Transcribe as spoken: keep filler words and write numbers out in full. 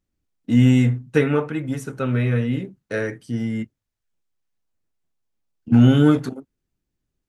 E tem uma preguiça também aí, é que muito.